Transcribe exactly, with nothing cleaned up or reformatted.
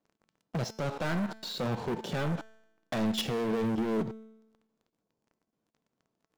Mister Tan, Song Ho Kiam, and Chay Weng Yew.